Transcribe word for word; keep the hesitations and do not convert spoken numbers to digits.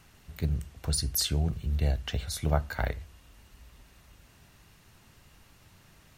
Opposition in der Tschechoslowakei.